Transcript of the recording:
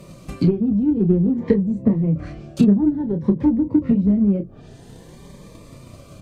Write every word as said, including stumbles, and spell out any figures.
Les ridules et les rides peuvent disparaître. Il rendra votre peau beaucoup plus jeune et